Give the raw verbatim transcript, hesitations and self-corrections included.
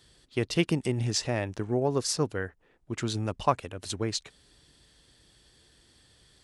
He had taken in his hand the roll of silver which was in the pocket of his waistcoat.